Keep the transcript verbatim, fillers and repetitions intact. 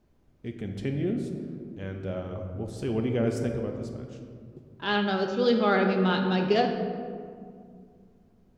It continues, and uh, we'll see. What do you guys think about this match? I don't know. It's really hard. I mean, my, my gut